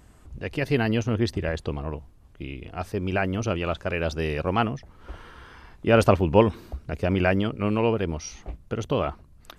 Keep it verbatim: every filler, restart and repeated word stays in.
De aquí a cien años no existirá esto, Manolo. Y hace mil años había las carreras de romanos y ahora está el fútbol. De aquí a mil años no, no lo veremos. Pero esto da.